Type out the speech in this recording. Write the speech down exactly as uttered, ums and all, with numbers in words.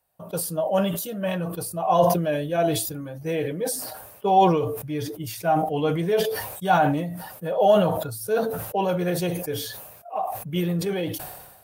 noktasına on iki, M noktasına altı M yerleştirme değerimiz doğru bir işlem olabilir. Yani O noktası olabilecektir. Birinci ve ikinci